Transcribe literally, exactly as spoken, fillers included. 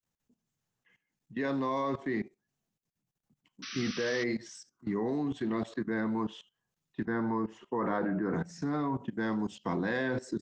Dia nove e dez e onze nós tivemos, tivemos horário de oração, tivemos palestras,